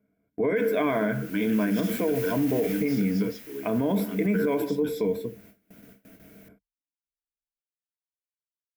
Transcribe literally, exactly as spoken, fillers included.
Words are, in my not so humble opinion, a most inexhaustible source of